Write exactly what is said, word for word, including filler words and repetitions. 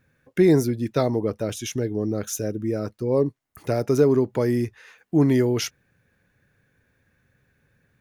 pénzügyi támogatást is megvonnák Szerbiától, tehát az Európai Uniós